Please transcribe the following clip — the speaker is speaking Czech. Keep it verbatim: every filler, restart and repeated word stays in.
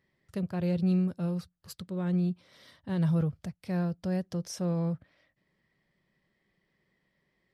v tom kariérním postupování nahoru. Tak to je to, co